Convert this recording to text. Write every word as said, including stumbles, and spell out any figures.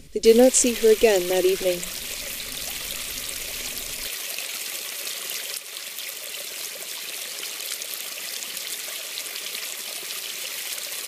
They did not see her again that evening.